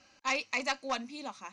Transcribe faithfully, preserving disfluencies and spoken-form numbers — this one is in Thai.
ไอซ์ไอซ์จะกวนพี่เหรอคะ